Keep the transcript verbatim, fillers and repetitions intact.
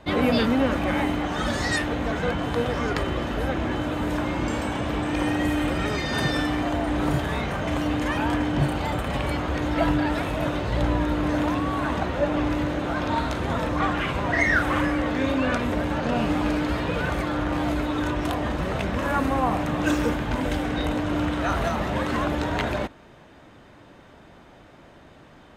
هي من هنا.